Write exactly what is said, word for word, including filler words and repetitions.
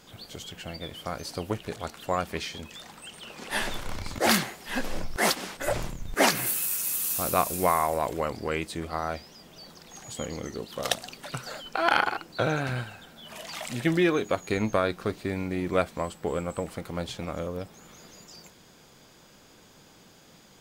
just to try and get it fat. It's to whip it like fly fishing. Like that. Wow, that went way too high. It's not even going to go far. You can reel it back in by clicking the left mouse button. I don't think I mentioned that earlier.